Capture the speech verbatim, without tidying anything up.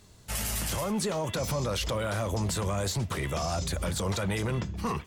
Träumen Sie auch davon, das Steuer herumzureißen, privat als Unternehmen? Hm.